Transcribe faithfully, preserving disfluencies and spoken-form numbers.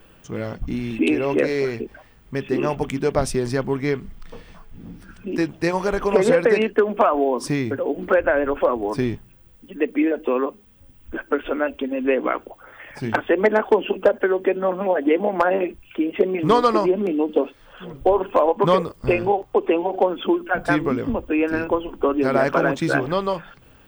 ¿verdad? Y sí, quiero cierto, que sí. me tenga sí. un poquito de paciencia porque sí. te, tengo que reconocerte. Quería pedirte un favor, sí. pero un verdadero favor. Sí. Y le pido a todas las personas quienes le evacuo. Sí. Hacerme la consulta, pero que no nos vayamos más de quince minutos, no, no, no. diez minutos. Por favor, porque no, no. tengo tengo consulta acá mismo, estoy en sí. el consultorio. Te agradezco muchísimo. Entrar. No, no.